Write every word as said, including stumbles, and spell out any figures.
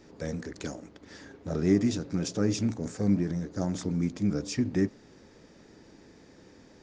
bank account. Naledi's administration confirmed during a council meeting that should debt